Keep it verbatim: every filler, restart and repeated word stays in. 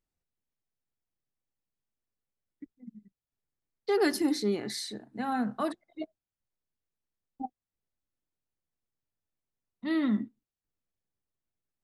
这个确实也是。那欧洲，嗯。